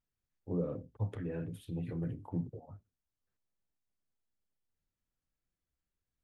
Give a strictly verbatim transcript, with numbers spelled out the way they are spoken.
Oder populär dürfte nicht unbedingt gut sein.